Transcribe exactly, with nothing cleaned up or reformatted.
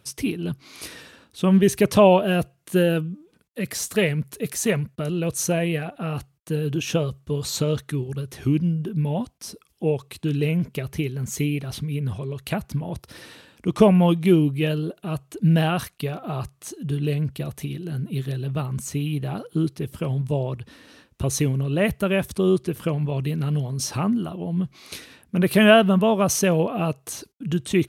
till. Så om vi ska ta ett eh, extremt exempel, låt säga att eh, du köper sökordet hundmat och du länkar till en sida som innehåller kattmat. Då kommer Google att märka att du länkar till en irrelevant sida utifrån vad personer letar efter, utifrån vad din annons handlar om. Men det kan ju även vara så att du tycker